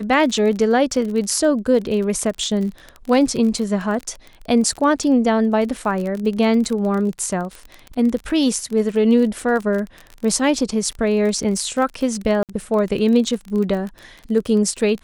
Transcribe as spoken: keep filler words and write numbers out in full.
The badger, delighted with so good a reception, went into the hut, and squatting down by the fire began to warm itself, and the priest with renewed fervor recited his prayers and struck his bell before the image of Buddha, looking straight